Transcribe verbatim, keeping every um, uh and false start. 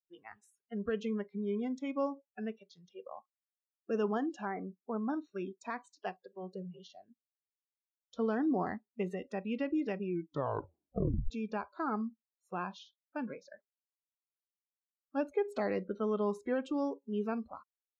us and bridging the communion table and the kitchen table with a one-time or monthly tax-deductible donation. To learn more, visit w w w dot g dot com slash fundraiser. Let's get started with a little spiritual mise en place.